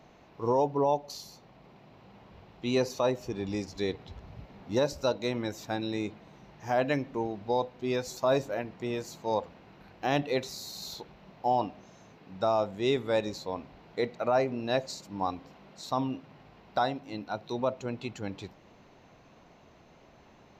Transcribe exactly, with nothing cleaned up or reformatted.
Roblox P S five release date. Yes, the game is finally heading to both P S five and P S four, and it's on the way very soon. It arrives next month, sometime in October twenty twenty.